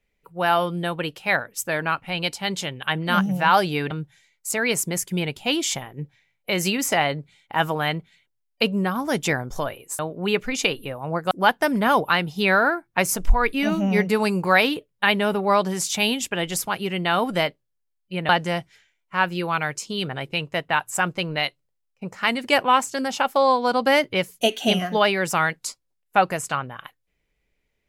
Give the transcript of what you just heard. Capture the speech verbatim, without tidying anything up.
well, nobody cares. They're not paying attention. I'm not mm-hmm. valued. Um, serious miscommunication. As you said, Evelyn, acknowledge your employees. We appreciate you. And we're going to let them know I'm here. I support you. Mm-hmm. You're doing great. I know the world has changed, but I just want you to know that, you know, glad to have you on our team. And I think that that's something that can kind of get lost in the shuffle a little bit if it can. Employers aren't focused on that.